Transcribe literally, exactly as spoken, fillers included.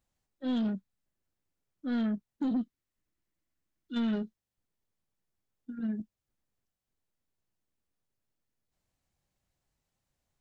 Ừ. Ừ. Ừ. Ừ.